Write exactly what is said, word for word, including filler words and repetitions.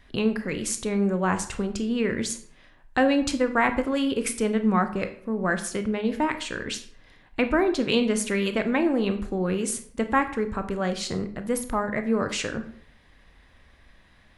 increased during the last twenty years, owing to the rapidly extended market for worsted manufacturers, a branch of industry that mainly employs the factory population of this part of Yorkshire.